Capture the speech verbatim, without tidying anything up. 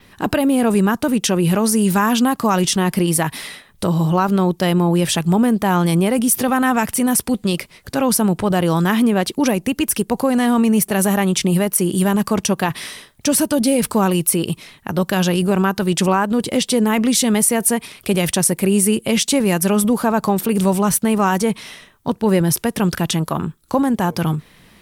A premiérovi Matovičovi hrozí vážna koaličná kríza. Toho hlavnou témou je však momentálne neregistrovaná vakcína Sputnik, ktorou sa mu podarilo nahnevať už aj typicky pokojného ministra zahraničných vecí Ivana Korčoka. Čo sa to deje v koalícii? A dokáže Igor Matovič vládnuť ešte najbližšie mesiace, keď aj v čase krízy ešte viac rozdúchava konflikt vo vlastnej vláde? Odpovieme s Petrom Tkačenkom, komentátorom.